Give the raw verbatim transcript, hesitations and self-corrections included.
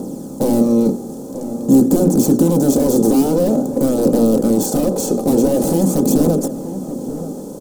Um, je kunt, ze kunnen dus als het ware uh, uh, uh, straks, als jij geen vaccin hebt